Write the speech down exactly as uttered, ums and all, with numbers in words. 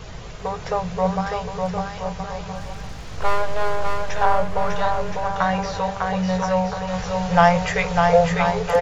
Bromide, Triborogen, isoconazole, nitric, nitric.